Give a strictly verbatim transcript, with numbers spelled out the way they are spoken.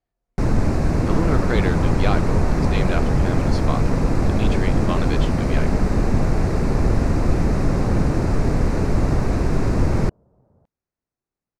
The lunar crater Dubyago is named after him and his father, Dmitry Ivanovich Dubyago.